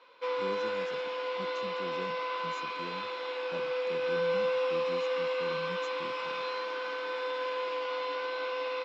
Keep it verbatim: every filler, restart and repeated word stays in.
He also has a contingent incipient, but they were not produced before the next decade.